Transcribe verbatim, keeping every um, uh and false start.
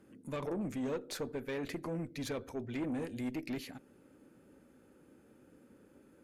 warum wir zur Bewältigung dieser Probleme lediglich